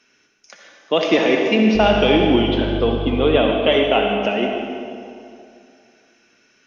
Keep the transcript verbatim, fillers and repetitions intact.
嗰次喺尖沙咀匯翔道見到有雞蛋仔